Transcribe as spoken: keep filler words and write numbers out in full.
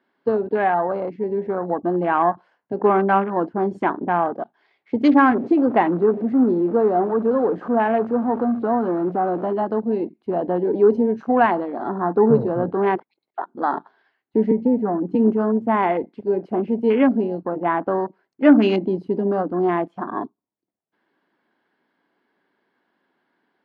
对不对啊？我也是，就是我们聊的过程当中，我突然想到的。实际上，这个感觉不是你一个人，我觉得我出来了之后，跟所有的人交流，大家都会觉得，就尤其是出来的人哈，都会觉得东亚太远了。就是这种竞争，在这个全世界任何一个国家都，任何一个地区都没有东亚强。